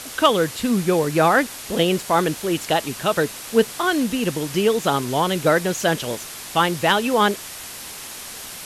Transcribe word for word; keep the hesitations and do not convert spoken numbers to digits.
Color to your yard, Blaine's Farm and Fleet's got you covered with unbeatable deals on lawn and garden essentials. Find value on